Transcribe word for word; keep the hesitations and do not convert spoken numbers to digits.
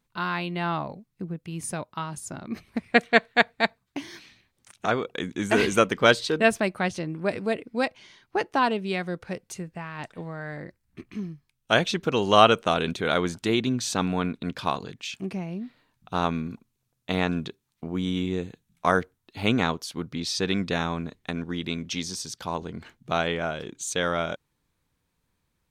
I know. It would be so awesome. I w- is, that, is that the question? That's my question. What what what what thought have you ever put to that? Or I actually put a lot of thought into it. I was dating someone in college. Okay. Um, and we our hangouts would be sitting down and reading Jesus is Calling by uh, Sarah.